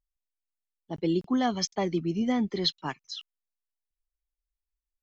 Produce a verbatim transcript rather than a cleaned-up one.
La pel·lícula va estar dividida en tres parts.